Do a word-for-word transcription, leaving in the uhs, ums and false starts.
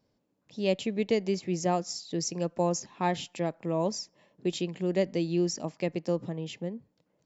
He attributed these results to Singapore's harsh drug laws which included the use of capital punishment